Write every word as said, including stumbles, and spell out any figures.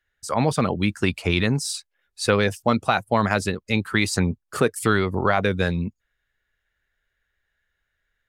It's almost on a weekly cadence. So if one platform has an increase in click-through rather than